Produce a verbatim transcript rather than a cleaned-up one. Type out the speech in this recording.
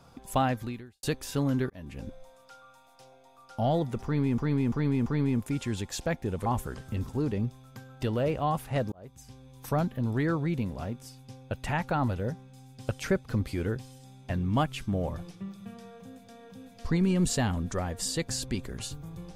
five liter six-cylinder engine. All of the premium, premium, premium, premium features expected are offered, including delay-off headlights, front and rear reading lights, a tachometer, a trip computer, and much more. Premium sound drives six speakers,